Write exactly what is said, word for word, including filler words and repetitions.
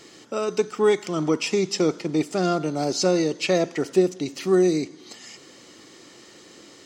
Uh, the curriculum which he took can be found in Isaiah chapter fifty-three.